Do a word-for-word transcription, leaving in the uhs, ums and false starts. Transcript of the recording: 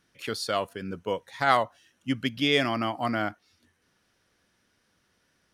yourself in the book, how you begin on a on a